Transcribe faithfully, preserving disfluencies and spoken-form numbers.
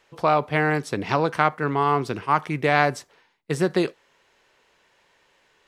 snowplow parents and helicopter moms and hockey dads is that they